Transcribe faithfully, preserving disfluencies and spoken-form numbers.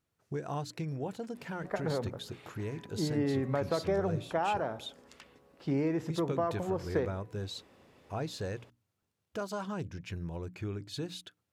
We're asking what are the characteristics that create a sense of mas só que era um cara que ele se preocupava com você. About this. I said, does a hydrogen molecule exist?